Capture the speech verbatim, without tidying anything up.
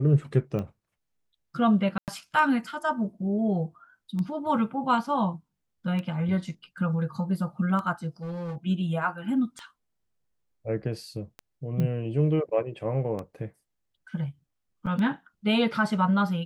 그러면 좋겠다. 그럼 내가 식당을 찾아보고 좀 후보를 뽑아서 너에게 알려줄게. 그럼 우리 거기서 골라가지고 미리 예약을 해놓자. 알겠어. 응, 오늘 이 정도면 많이 정한 것 같아. 그래. 그러면 내일 다시 만나서